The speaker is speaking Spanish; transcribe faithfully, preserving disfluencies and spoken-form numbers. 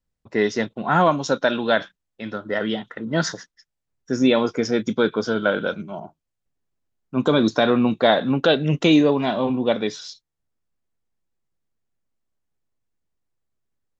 que decían como, ah, vamos a tal lugar en donde habían cariñosas. Entonces, digamos que ese tipo de cosas, la verdad, no, nunca me gustaron, nunca, nunca, nunca he ido a, una- a un lugar de esos.